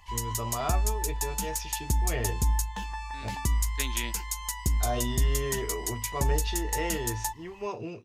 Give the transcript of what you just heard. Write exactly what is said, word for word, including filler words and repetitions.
filmes da Marvel e que eu tenha assistido com ele. Hum, entendi. Aí, ultimamente é esse. E uma, um,